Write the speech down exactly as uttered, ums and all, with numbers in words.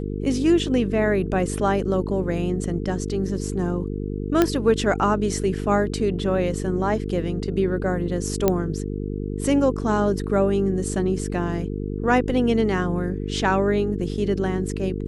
is usually varied by slight local rains and dustings of snow, most of which are obviously far too joyous and life-giving to be regarded as storms. Single clouds growing in the sunny sky, ripening in an hour, showering the heated landscape,